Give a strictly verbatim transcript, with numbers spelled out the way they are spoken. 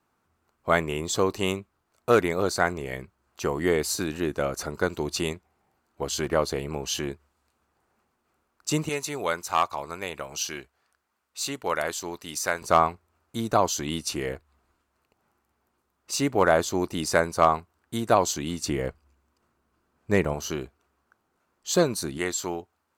欢迎您收听二零二三年九月四日的晨更读经，我是廖哲一牧师。今天经文查考的内容是希伯来书第三章一到十一节。希伯来书第三章一到十一节内容是：圣子耶稣